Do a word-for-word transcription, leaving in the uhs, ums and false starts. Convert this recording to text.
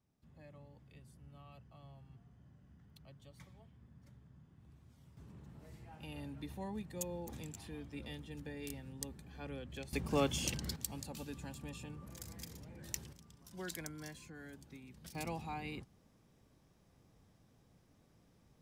pedal is not um, adjustable. And before we go into the engine bay and look how to adjust the clutch on top of the transmission, we're gonna measure the pedal height